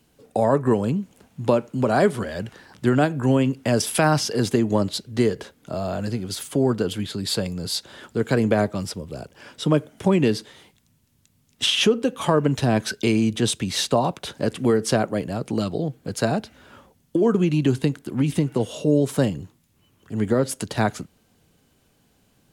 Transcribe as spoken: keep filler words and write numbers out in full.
are growing, but what I've read, they're not growing as fast as they once did. Uh, and I think it was Ford that was recently saying this. They're cutting back on some of that. So my point is, should the carbon tax A just be stopped at where it's at right now, at the level it's at? Or do we need to think rethink the whole thing in regards to the tax?